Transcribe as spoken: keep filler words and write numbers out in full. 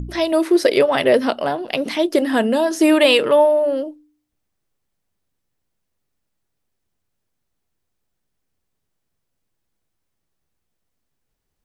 Thấy núi Phú Sĩ ở ngoài đời thật lắm, anh thấy trên hình nó siêu đẹp luôn.